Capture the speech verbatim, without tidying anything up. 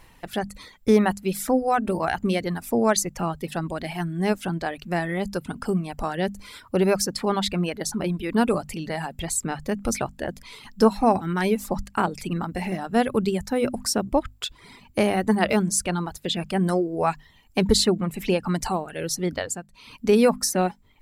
För att i och med att vi får då, att medierna får citat ifrån både henne och från Derek Verrett och från kungaparet, och det var också två norska medier som var inbjudna då till det här pressmötet på slottet, då har man ju fått allting man behöver, och det tar ju också bort eh, den här önskan om att försöka nå en person för fler kommentarer och så vidare. Så att det är ju också